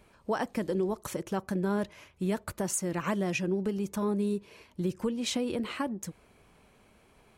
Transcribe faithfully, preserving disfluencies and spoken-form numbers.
وأكد أن وقف إطلاق النار يقتصر على جنوب الليطاني لكل شيء حد.